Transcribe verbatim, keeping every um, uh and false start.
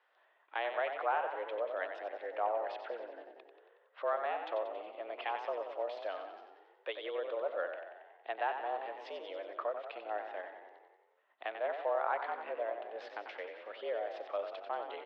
I am right glad of your deliverance out of your dolorous imprisonment. For a man told me, in the castle of Four Stones, that you were delivered, and that man had seen you in the court of King Arthur. And therefore I come hither into this country, for here I suppose to find you.